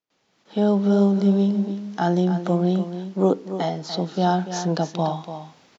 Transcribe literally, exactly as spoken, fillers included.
Hillview Living Allanbrooke Road and Sofitel Singapore